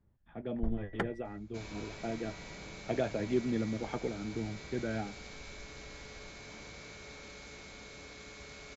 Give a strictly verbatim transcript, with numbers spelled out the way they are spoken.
حاجة مميزة عندهم، ولا حاجة حاجة هتعجبني لما اروح اكل عندهم كده يعني.